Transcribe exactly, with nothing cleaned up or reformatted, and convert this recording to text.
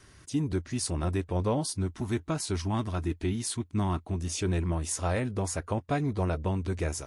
Palestine depuis son indépendance ne pouvait pas se joindre à des pays soutenant inconditionnellement Israël dans sa campagne ou dans la bande de Gaza.